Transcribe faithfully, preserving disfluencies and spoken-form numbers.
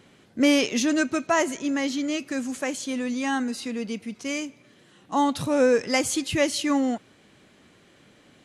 Mais je ne peux pas imaginer que vous fassiez le lien, monsieur le député, entre la situation